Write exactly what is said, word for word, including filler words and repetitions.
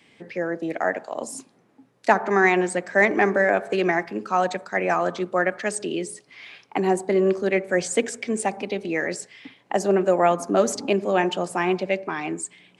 peer-reviewed articles. Doctor Moran is a current member of the American College of Cardiology Board of Trustees and has been included for six consecutive years as one of the world's most influential scientific minds